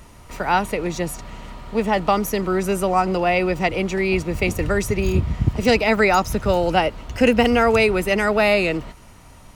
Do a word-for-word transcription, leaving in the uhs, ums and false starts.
For us, it was just, we've had bumps and bruises along the way. We've had injuries. We've faced adversity. I feel like every obstacle that could have been in our way was in our way. And